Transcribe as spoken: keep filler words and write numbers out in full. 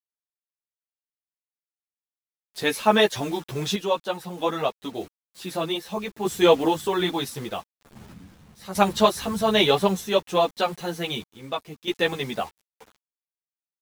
제삼 회 전국 동시조합장 선거를 앞두고 시선이 서귀포 수협으로 쏠리고 있습니다. 사상 첫 삼선의 여성 수협 조합장 탄생이 임박했기 때문입니다.